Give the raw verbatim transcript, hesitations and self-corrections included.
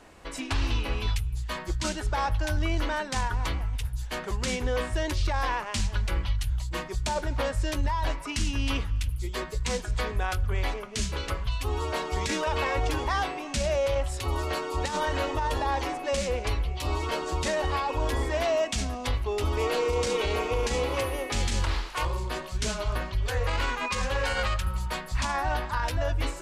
You put a sparkle in my life, come rain or sunshine. With your bubbling personality, you're the answer to my prayers. Through you I found true happiness. Now I know my life is blessed. So girl, I won't settle for less. Oh, young lady, how I love you so.